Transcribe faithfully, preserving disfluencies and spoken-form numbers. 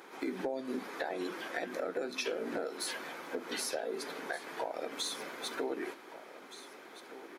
He was born in Time and other journals, publicized McCallum's story.